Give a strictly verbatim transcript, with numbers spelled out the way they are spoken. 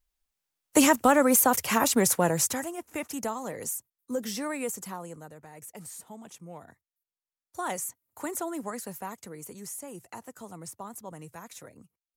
They have buttery soft cashmere sweaters starting at fifty dollars, luxurious Italian leather bags, and so much more. Plus, Quince only works with factories that use safe, ethical, and responsible manufacturing.